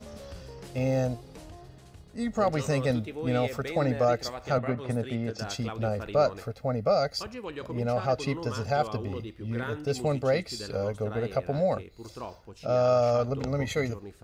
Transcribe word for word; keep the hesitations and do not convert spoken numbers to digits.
And you're probably thinking, you know, for twenty bucks, how good can it be? It's a cheap knife. But for twenty bucks, you know, how cheap does it have to be? You, if this one breaks, uh, go get a couple more. Uh, let, me, let me show you the